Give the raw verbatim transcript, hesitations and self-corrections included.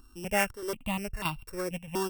The doctor looked down the path toward the divorce